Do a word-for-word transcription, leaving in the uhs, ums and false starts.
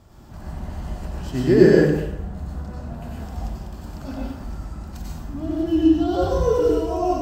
She did.